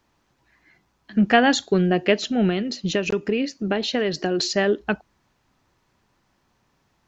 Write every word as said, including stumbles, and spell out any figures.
En cadascun d'aquests moments Jesucrist baixa des del cel a